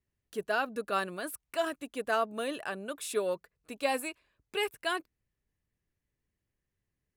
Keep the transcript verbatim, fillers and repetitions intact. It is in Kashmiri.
کتاب دکانہٕ منٛز کانٛہہ تہ کتاب مٔلۍ اننک شوق تکیاز پرٛیتھ کانٛہہ